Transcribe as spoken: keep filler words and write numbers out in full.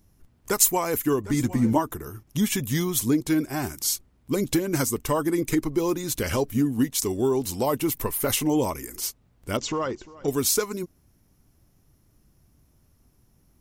That's why if you're a B two B marketer, you should use LinkedIn Ads. LinkedIn has the targeting capabilities to help you reach the world's largest professional audience. That's right. Over seventy